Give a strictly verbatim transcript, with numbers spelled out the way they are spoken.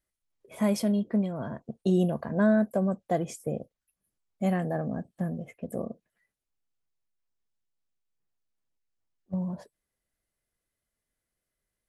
最初に行くにはいいのかなと思ったりして選んだのもあったんですけど、もう